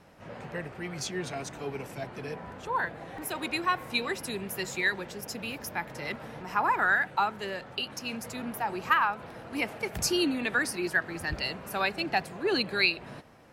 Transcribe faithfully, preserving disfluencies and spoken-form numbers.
Compared to previous years, how has COVID affected it? Sure. So we do have fewer students this year, which is to be expected. However, of the eighteen students that we have, we have fifteen universities represented. So I think that's really great.